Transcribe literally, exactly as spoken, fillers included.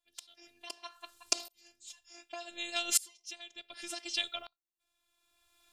さらにスイッチ入れてやっぱふざけちゃうから